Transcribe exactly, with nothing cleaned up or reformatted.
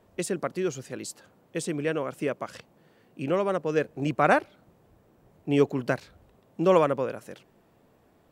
es el Partido Socialista, es Emiliano García Paje. Y no lo van a poder ni parar ni ocultar. No lo van a poder hacer.